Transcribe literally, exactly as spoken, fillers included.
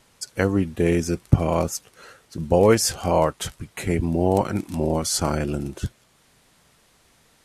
Every day that passed, the boy's heart became more and more silent.